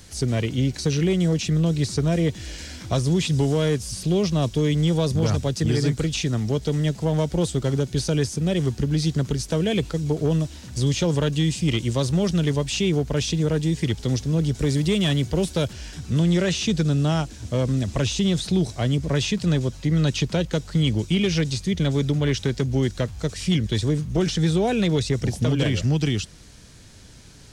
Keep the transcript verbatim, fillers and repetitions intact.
сценарий. И, к сожалению, очень многие сценарии озвучить бывает сложно, а то и невозможно, да, по тем или иным причинам. Вот у меня к вам вопрос. Вы когда писали сценарий, вы приблизительно представляли, как бы он звучал в радиоэфире? И возможно ли вообще его прочтение в радиоэфире? Потому что многие произведения, они просто, ну, не рассчитаны на э, прочтение вслух. Они рассчитаны вот именно читать как книгу. Или же действительно вы думали, что это будет как, как фильм? То есть вы больше визуально его себе представляли? Мудришь, мудришь.